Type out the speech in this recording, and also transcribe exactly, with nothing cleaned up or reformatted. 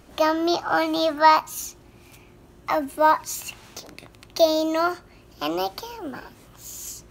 Kami universe of volcano and a camera.